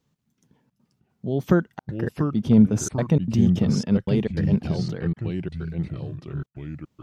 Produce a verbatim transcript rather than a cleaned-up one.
Wolfert Acker became the second deacon and later an elder.